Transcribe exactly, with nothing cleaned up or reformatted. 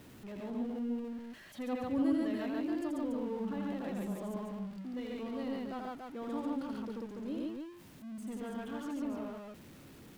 이게 너무 제가 보는 내가 힘들 정도로 할 때가 있어서 근데 이거는 딱 여성 감독분이 제작을 하신 거예요.